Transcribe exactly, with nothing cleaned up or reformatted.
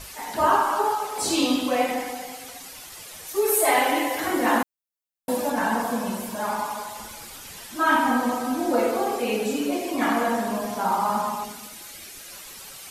quattro, cinque. Sul sei andiamo sul canale a sinistra. Mancano due conteggi e finiamo la prima ottava.